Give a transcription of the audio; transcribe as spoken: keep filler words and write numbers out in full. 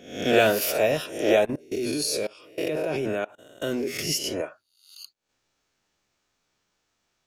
Il a un frère, Yann, et deux sœurs, Katharina, Anne et Christina.